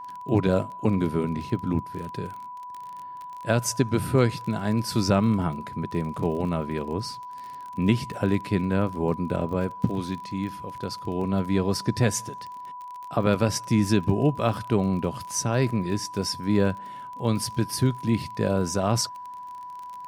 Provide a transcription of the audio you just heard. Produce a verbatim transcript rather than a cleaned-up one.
oder ungewöhnliche Blutwerte. Ärzte befürchten einen Zusammenhang mit dem Coronavirus. Nicht alle Kinder wurden dabei positiv auf das Coronavirus getestet. Aber was diese Beobachtungen doch zeigen, ist, dass wir uns bezüglich der SARS